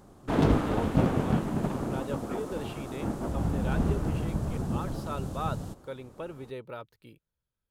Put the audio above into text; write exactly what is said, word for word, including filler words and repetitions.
राजा प्रियदर्शी ने अपने राज्याभिषेक के आठ साल बाद कलिंग पर विजय प्राप्त की।